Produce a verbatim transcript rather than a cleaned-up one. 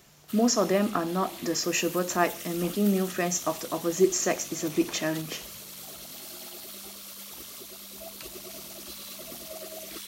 Most of them are not the sociable type, and making new friends of the opposite sex is a big challenge.